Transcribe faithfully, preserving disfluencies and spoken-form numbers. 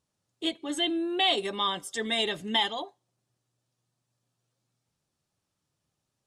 It was a mega monster made of metal.